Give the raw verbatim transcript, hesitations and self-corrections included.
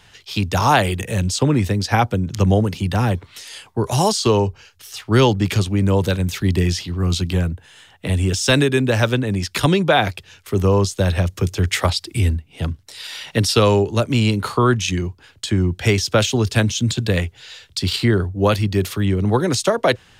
he died and so many things happened the moment he died. We're also thrilled because we know that in three days he rose again and he ascended into heaven and he's coming back for those that have put their trust in him. And so let me encourage you to pay special attention today to hear what he did for you. And we're going to start by